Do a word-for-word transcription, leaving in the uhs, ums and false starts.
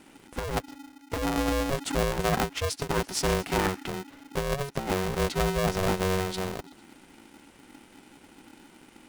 That, in the twins are just about the same character, even if the man until he was eleven years old.